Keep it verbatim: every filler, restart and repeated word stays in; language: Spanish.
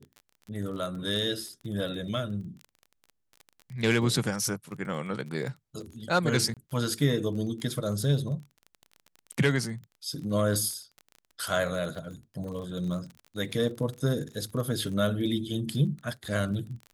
Ni de holandés, ni de alemán. Yo le puse francés porque no, no tengo idea. Y, Ah, mira, Pues, sí. pues es que Dominique es francés, ¿no? Creo que sí. Sí, no es Jaime como los demás. ¿De qué deporte es profesional Billie Jean King? Acá,